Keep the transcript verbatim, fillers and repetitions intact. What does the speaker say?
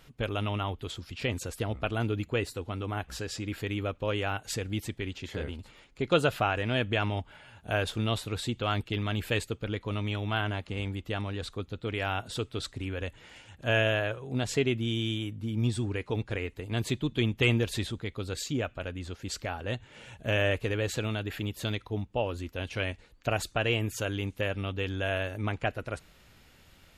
per la non autosufficienza. Stiamo parlando di questo quando Max si riferiva poi a servizi per i cittadini. Certo. Che cosa fare? Noi abbiamo eh, sul nostro sito anche il manifesto per l'economia umana che invitiamo gli ascoltatori a sottoscrivere. Eh, una serie di, di misure concrete. Innanzitutto intendersi su che cosa sia paradiso fiscale, eh, che deve essere una definizione composita, cioè trasparenza all'interno del mancata trasparenza